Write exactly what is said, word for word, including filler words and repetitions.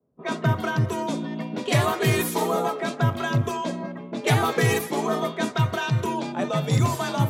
Vou cantar pra tu, que ela me for, eu vou cantar pra tu, que ela me for, eu vou cantar pra tu. I love you, I love